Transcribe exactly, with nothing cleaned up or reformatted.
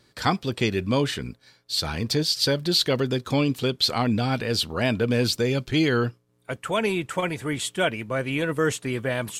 complicated motion, scientists have discovered that coin flips are not as random as they appear. A twenty twenty-three study by the University of Amsterdam